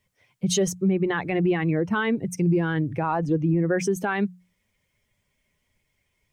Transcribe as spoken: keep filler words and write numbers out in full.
It's just maybe not going to be on your time. It's going to be on God's or the universe's time.